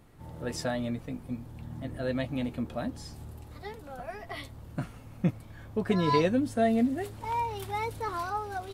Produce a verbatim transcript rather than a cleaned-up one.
Are they saying anything? In, are they making any complaints? I don't know. Well, can you hear them saying anything? Hey, where's the hole that we